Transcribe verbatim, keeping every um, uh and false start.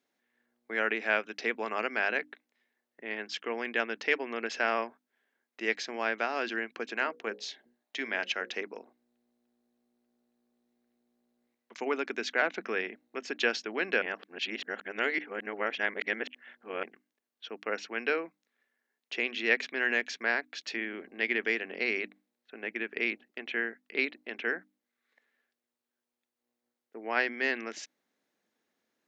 We already have the table on automatic, and scrolling down the table, notice how the X and Y values or inputs and outputs do match our table. Before we look at this graphically, let's adjust the window. So press window, change the X min and X max to negative eight and eight. So negative eight, enter, eight, enter. The Y min, let's